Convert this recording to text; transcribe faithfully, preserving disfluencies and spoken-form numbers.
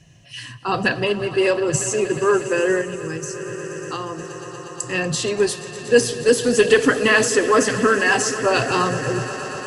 Um, that made me be able to see the bird better anyways. Um, and she was, this, this was a different nest. It wasn't her nest, but um,